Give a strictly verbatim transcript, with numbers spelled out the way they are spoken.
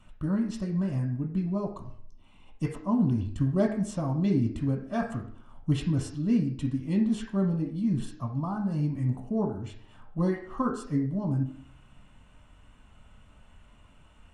experienced a man would be welcome, if only to reconcile me to an effort which must lead to the indiscriminate use of my name in quarters where it hurts a woman